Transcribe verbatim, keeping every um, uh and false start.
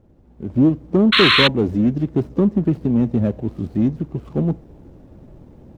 viu tantas obras hídricas, tanto investimento em recursos hídricos, como